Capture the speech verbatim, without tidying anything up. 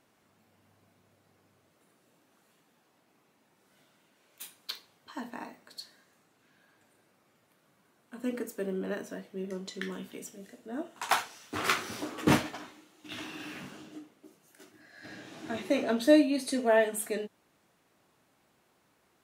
Perfect. I think it's been a minute, so I can move on to my face makeup now. I think I'm so used to wearing skin